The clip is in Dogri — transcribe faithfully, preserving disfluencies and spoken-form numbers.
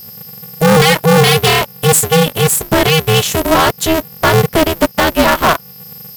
उन्हें उन्हें इस गी इस ब'रे दी शुरुआत च बंद करी दित्ता गया हा।